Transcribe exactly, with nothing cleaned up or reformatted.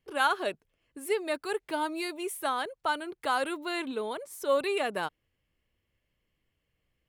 راحت ز مےٚ کوٚر کامیٲبی سان پنن کارٕبٲرۍ لون سورُے ادا۔